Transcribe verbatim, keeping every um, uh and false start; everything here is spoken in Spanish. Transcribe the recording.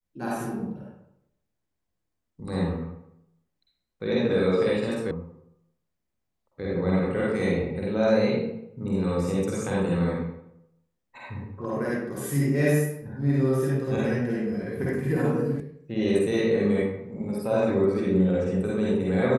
La segunda. Bueno, estoy entre dos fechas, pero, pero bueno, creo que es la de mil novecientos treinta y nueve. Correcto, sí, es mil novecientos treinta y nueve efectivamente. Sí, es que eh, me- no estaba seguro si mil novecientos veintinueve